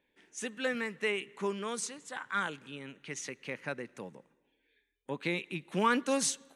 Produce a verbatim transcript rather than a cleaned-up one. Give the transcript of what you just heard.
Simplemente conoces a alguien que se queja de todo. ¿Ok? ¿Y cuántos,